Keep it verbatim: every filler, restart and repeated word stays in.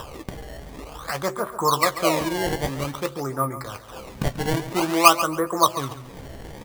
Aquestes corbes són línies de tendència polinòmica, que es podem formular també com a funció.